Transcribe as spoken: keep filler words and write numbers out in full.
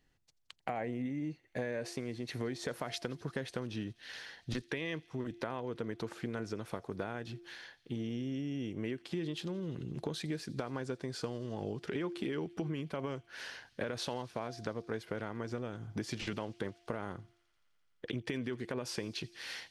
Aí, é, assim, a gente foi se afastando por questão de, de tempo e tal. Eu também tô finalizando a faculdade. E meio que a gente não, não conseguia se dar mais atenção um ao outro. Eu que eu, por mim, tava. Era só uma fase, dava pra esperar, mas ela decidiu dar um tempo pra entender o que que ela sente.